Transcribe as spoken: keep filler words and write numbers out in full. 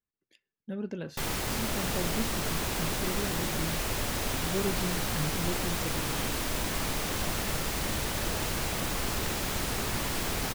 Nevertheless, some compare this technique in favor of the Aborigines and local settlers.